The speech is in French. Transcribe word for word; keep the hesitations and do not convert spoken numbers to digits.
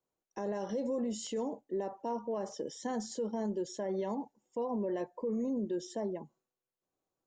À la Révolution, la paroisse Saint-Serin de Saillant forme la commune de Saillant.